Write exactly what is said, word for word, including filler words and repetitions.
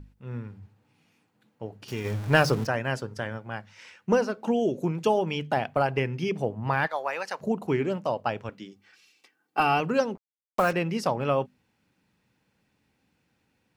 อืม โอเค น่าสนใจ น่าสนใจมาก ๆ เมื่อสักครู่คุณโจ้มีแตะประเด็นที่ผมมาร์กเอาไว้ว่าจะพูดคุยเรื่องต่อไปพอดี อ่า เรื่องประเด็นที่ สอง เนี่ยเรา